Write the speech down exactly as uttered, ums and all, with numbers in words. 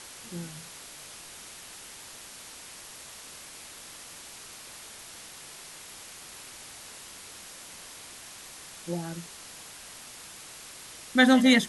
음. Claro. Mas não tinhas